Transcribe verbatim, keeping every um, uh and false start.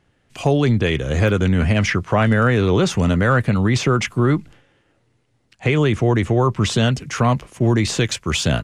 Polling data ahead of the New Hampshire primary. This one, American Research Group, Haley forty-four percent, Trump forty-six percent.